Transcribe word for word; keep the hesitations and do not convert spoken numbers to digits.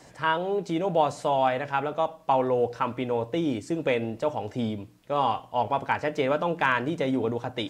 ทั้งจิโน่บอร์ซอยนะครับแล้วก็เปาโลคัมปิโนตี้ซึ่งเป็นเจ้าของทีมก็ออกมาประกาศชัดเจนว่าต้องการที่จะอยู่กับดูคาติ